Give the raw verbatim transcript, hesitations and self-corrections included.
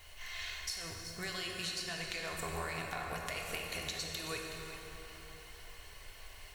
So really, you just got to get over worrying about what they think and just do it